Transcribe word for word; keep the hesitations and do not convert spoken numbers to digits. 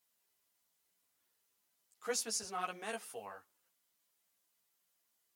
Christmas is not a metaphor